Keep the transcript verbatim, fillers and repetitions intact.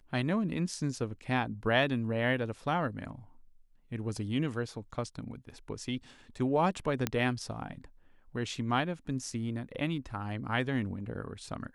I know an instance of a cat bred and reared at a flour mill. It was a universal custom with this pussy to watch by the dam side, where she might have been seen at any time, either in winter or summer.